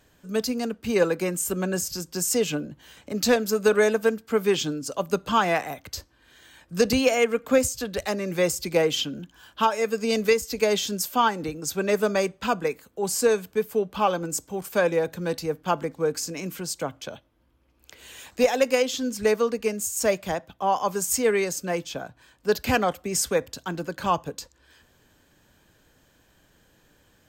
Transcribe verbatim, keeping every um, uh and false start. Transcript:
submitting an appeal against the minister's decision in terms of the relevant provisions of the P I A Act. The D A requested an investigation. However, the investigation's findings were never made public or served before Parliament's Portfolio Committee of Public Works and Infrastructure. The allegations levelled against S A C A P are of a serious nature that cannot be swept under the carpet.